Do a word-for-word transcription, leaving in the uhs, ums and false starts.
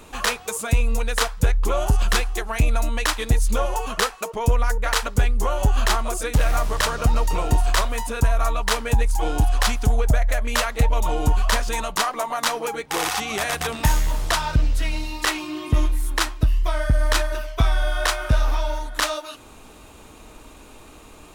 Ain't the same when it's up that close. Make it rain, I'm making it snow. Work the pole, I got the bankroll. I'ma say that I prefer them no clothes. I'm into that, I love women exposed. She threw it back at me, I gave her more. Cash ain't a problem, I know where it goes. She had them apple bottom jeans, jean boots with the fur.